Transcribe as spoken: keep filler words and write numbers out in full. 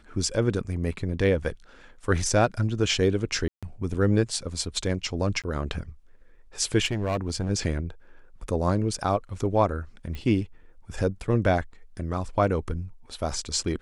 who was evidently making a day of it, for he sat under the shade of a tree with remnants of a substantial lunch around him. His fishing rod was in his hand, but the line was out of the water, and he, with head thrown back and mouth wide open, was fast asleep.